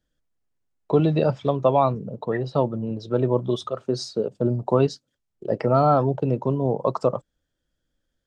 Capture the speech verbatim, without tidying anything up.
كل دي افلام طبعا كويسه، وبالنسبه لي برضو سكارفيس فيلم كويس، لكن انا ممكن يكونوا اكتر